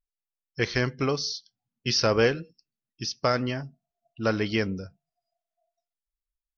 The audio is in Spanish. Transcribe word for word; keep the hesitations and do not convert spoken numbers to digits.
Ejemplos: Isabel, Hispania, la leyenda.